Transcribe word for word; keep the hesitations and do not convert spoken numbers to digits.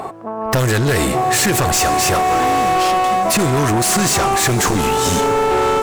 当人类释放想象，就犹如思想生出语义。